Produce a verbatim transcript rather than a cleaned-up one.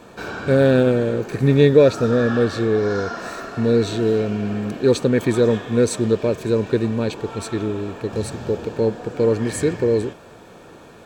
uh, porque ninguém gosta, não é? Mas, uh, mas um, eles também fizeram, na segunda parte, fizeram um bocadinho mais para conseguir, para, conseguir, para, para, para os merecer, para os,